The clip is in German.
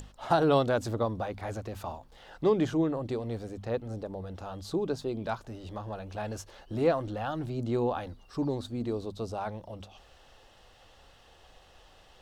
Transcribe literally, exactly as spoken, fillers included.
Hallo und herzlich willkommen bei Kaiser T V. Nun, die Schulen und die Universitäten sind ja momentan zu, deswegen dachte ich, ich mache mal ein kleines Lehr- und Lernvideo, ein Schulungsvideo sozusagen, und